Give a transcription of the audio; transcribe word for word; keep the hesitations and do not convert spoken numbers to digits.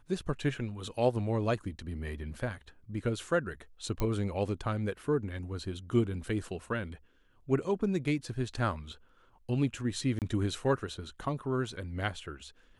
This partition was all the more likely to be made, in fact, because Frederick, supposing all the time that Ferdinand was his good and faithful friend, would open the gates of his towns, only to receive into his fortresses conquerors and masters,